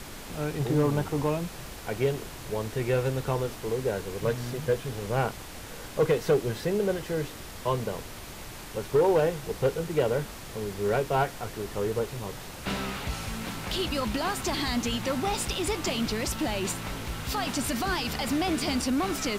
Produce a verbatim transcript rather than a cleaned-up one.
uh, into Ooh. your Necrogolem. Again, one to give in the comments below, guys. I would like mm. to see pictures of that. Okay, so we've seen the miniatures unbuilt. Let's go away, we'll put them together, and we'll be right back after we tell you about some hugs. Keep your blaster handy, the West is a dangerous place. Fight to survive as men turn to monsters